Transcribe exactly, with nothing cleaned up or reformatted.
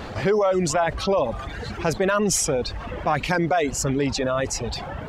who owns their club has been answered by Ken Bates and Leeds United.